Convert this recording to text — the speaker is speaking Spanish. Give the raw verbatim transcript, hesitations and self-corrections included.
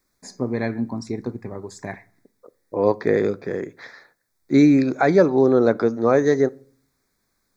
Va a haber algún concierto que te va a gustar. Ok, ok. ¿Y hay alguno en la que no haya llenado?